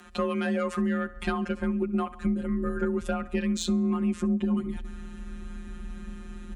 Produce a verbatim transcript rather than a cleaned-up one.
Ptolemaio from your account of him would not commit a murder without getting some money from doing it.